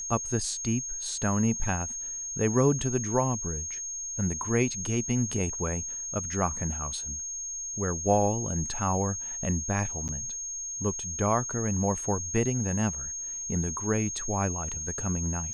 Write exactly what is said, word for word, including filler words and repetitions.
Up the steep, stony path they rode to the drawbridge and the great gaping gateway of Drachenhausen, where wall and tower and battlement looked darker and more forbidding than ever in the gray twilight of the coming night.